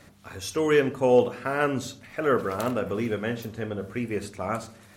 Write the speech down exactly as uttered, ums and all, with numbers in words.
a historian called Hans Hillerbrand. I believe I mentioned him in a previous class.